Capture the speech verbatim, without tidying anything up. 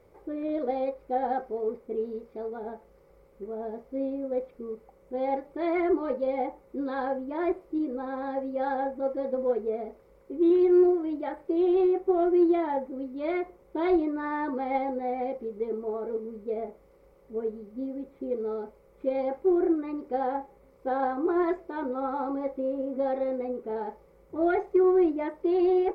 Василечка повстрічала, Василечку, серце моє, на в'язці нав'язок двоє. Він в'язки пов'язує, та й на мене підморгує. Ой, дівчино, чепурненька, сама станом ти гарненька, ось у в'язки